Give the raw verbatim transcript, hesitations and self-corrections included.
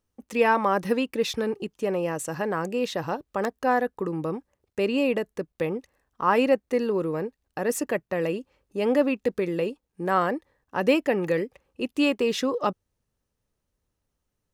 पुत्र्या माधवीकृष्णन् इत्यनया सह नागेशः पणक्कारक् कुडुम्बम्, पेरिय इडत्तुप पेण्, आयिरत्तिल् ओरुवन्, अरसु कट्टळै, एङ्ग वीट्टु पिळ्ळै, नान्, अदे कण्गळ् इत्येतेषु